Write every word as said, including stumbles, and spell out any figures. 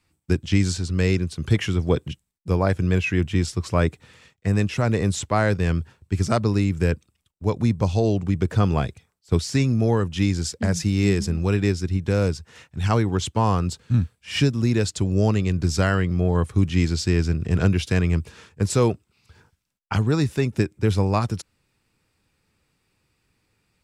that Jesus has made and some pictures of what the life and ministry of Jesus looks like, and then trying to inspire them, because I believe that what we behold, we become like. So seeing more of Jesus as he is and what it is that he does and how he responds mm. should lead us to wanting and desiring more of who Jesus is and, and understanding him. And so I really think that there's a lot that's